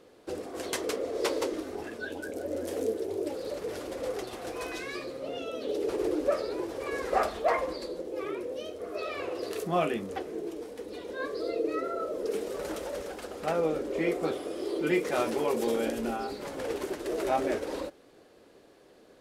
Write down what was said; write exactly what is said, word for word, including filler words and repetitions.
Molim. Evo Čiko slika golubove na kameru.